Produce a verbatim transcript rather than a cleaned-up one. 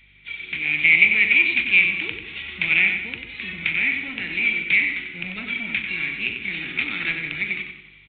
Delivery she came to Morocco. So ಮೊರಾಕೋದಲ್ಲಿ ಇವರಿಗೆ ಒಂಬತ್ತು ಮಕ್ಕಳಾಗಿ ಎಲ್ಲರೂ ಆರೋಗ್ಯವಾಗಿತ್ತು.